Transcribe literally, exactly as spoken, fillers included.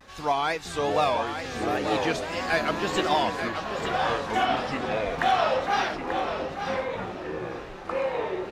thrives so well. Uh, he just, I, I'm just in awe. I'm just in awe.